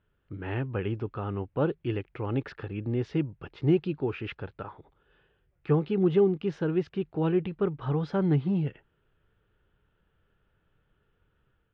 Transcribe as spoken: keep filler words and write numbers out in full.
मैं बड़ी दुकानों पर इलेक्ट्रॉनिक्स खरीदने से बचने की कोशिश करता हूँ क्योंकि मुझे उनकी सर्विस की क्वॉलिटी पर भरोसा नहीं है।